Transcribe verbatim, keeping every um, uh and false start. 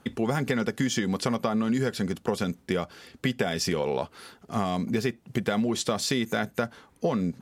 riippuu vähän keneltä kysyy, mutta sanotaan noin yhdeksänkymmentä prosenttia pitäisi olla. Ja sitten pitää muistaa siitä, että on